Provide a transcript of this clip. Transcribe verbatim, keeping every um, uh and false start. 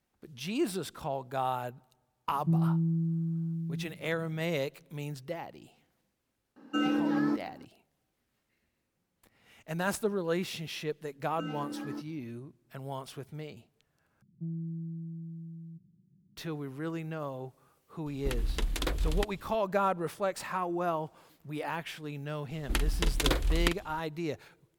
But Jesus called God Abba, which in Aramaic means daddy. He called him daddy. And that's the relationship that God wants with you and wants with me. Till we really know who he is. So what we call God reflects how well we actually know him. This is the big idea.